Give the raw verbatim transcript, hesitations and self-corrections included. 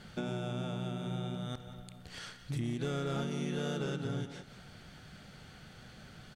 Di da da da da da.